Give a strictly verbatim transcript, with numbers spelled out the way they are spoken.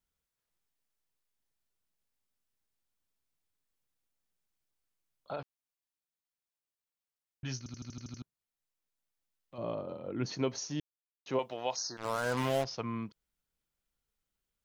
Euh, le synopsis, tu vois, pour voir si vraiment ça me